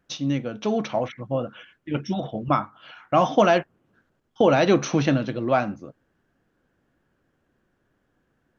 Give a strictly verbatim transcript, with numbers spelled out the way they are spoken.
期那个周朝时候的那个诸侯嘛，然后后来后来就出现了这个乱子。